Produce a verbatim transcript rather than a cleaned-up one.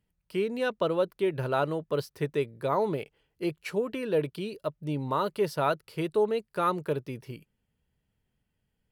Kenya पर्वत के ढलानों पर स्थित एक गाँव में एक छोटी लड़की अपनी माँ के साथ खेतों में काम करती थी।